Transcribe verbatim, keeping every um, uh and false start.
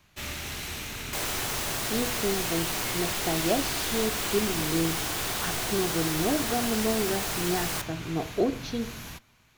Вкусные, настоящие пельмени. Основы много-много мяса, но очень